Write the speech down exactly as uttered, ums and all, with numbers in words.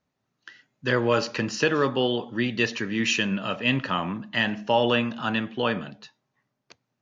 There was considerable redistribution of income and falling unemployment.